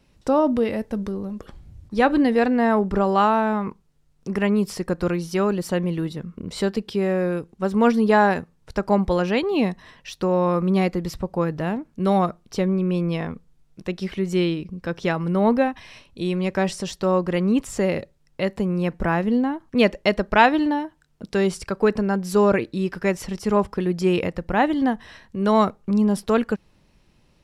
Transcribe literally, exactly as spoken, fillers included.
То бы это было бы. Я бы, наверное, убрала границы, которые сделали сами люди. Все-таки, возможно, я в таком положении, что меня это беспокоит, да, но, тем не менее, таких людей, как я, много, и мне кажется, что границы — это неправильно. Нет, это правильно, то есть какой-то надзор и какая-то сортировка людей — это правильно, но не настолько.